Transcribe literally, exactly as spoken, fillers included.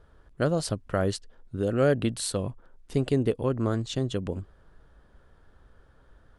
Rather surprised, the lawyer did so, thinking the old man changeable.